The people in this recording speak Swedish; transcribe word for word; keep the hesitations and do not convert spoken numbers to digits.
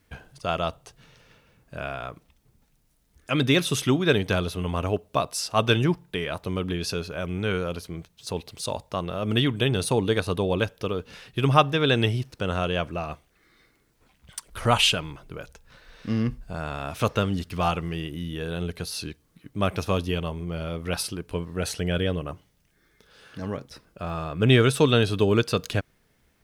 Så här att eh, ja, men dels så slog den ju inte heller som de hade hoppats. Hade den gjort det, att de hade blivit så ännu liksom, sålt som satan. Ja, men det gjorde den ju, den sålde ganska dåligt. Och då, ju, de hade väl en hit med den här jävla Crushem, du vet. Mm. Uh, för att den gick varm i, i den lyckas marknadsföra genom uh, wrestling, på wrestlingarenorna. All right. uh, Men i övrigt sålde den ju så dåligt så att